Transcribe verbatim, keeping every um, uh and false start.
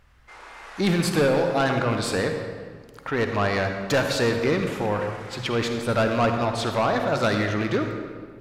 Even still, I'm going to save, create my uh, def save game for situations that I might not survive, as I usually do.